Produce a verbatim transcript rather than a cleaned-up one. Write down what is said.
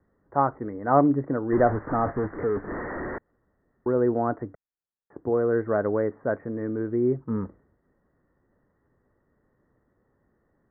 talk to me. And I'm just going to read out the synopsis because I really want to get spoilers right away. It's such a new movie. Mm.